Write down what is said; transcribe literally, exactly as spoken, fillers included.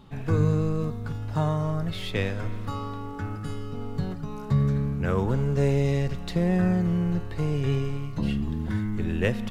Book upon a shelf, no one there to turn the page. You left